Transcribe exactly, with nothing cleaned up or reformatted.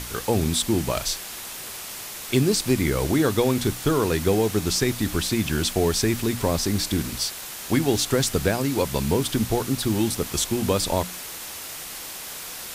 your own school bus. In this video, we are going to thoroughly go over the safety procedures for safely crossing students. We will stress the value of the most important tools that the school bus offers.